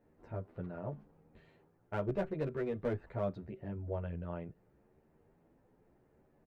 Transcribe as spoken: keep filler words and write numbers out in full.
tab for now. Uh, we're definitely going to bring in both cards of the M one oh nine